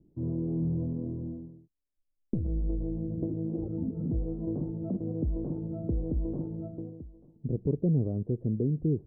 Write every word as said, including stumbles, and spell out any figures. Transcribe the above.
Reportan avances en veinte